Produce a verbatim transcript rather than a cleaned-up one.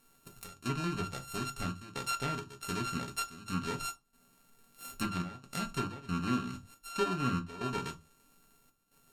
Italy was the first country that started the traditional Stinky Joe. Did you know, after Red and Green, silver and gold